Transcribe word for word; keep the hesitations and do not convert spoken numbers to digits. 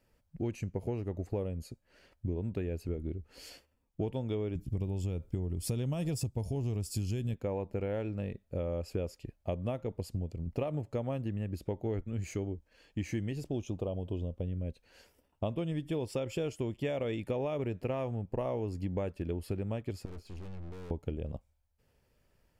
очень похоже, как у Флоренции было. Ну, то я от себя говорю. Вот он говорит, продолжает Пиолио. Салемакерса похоже растяжение коллатеральной э, связки. Однако посмотрим. Травмы в команде меня беспокоят. Ну, еще бы. Еще и месяц получил травму, тоже надо понимать. Антонио Вителло сообщает, что у Кьяро и Калабри травмы правого сгибателя. У Салемакерса растяжение левого колена.